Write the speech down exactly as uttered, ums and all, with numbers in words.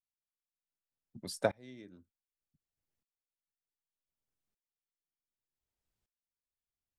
مستحيل.